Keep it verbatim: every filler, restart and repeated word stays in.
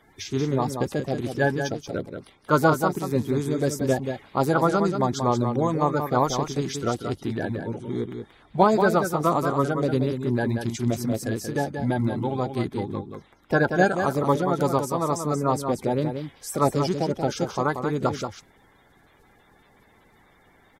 İş yeri münasibətilə təbriklərini çatdırıb. Qazaxıstan prezidenti öz növbəsində Azərbaycan idmançılarının bu oyunlarda fəal şəkildə iştirak etdiklərini vurğulayıb. Bu ay Qazaxıstanda Azərbaycan mədəniyyət günlərinin keçirilməsi məsələsi də məmnunluqla qeyd olunub. Tərəflər Azərbaycan və Qazaxıstan arasında münasibətlərin strateji tərəfdaşlıq xarakteri daşır.